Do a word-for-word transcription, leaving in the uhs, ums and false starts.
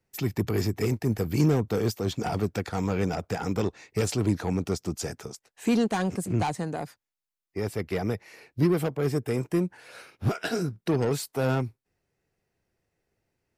Die Präsidentin der Wiener und der Österreichischen Arbeiterkammer, Renate Anderl. Herzlich willkommen, dass du Zeit hast. Vielen Dank, dass ich da sein darf. Ja, sehr gerne. Liebe Frau Präsidentin, du hast äh,